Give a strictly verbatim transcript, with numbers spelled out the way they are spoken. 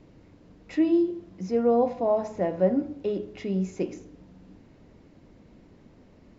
three zero four seven eight three six